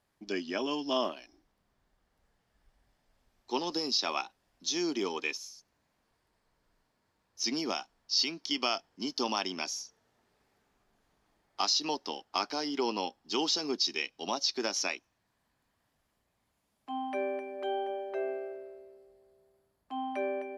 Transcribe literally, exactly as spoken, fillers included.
The yellow line. この電車はじゅう両です。次は新木場に停まります。足元赤色の乗車口でお待ちください。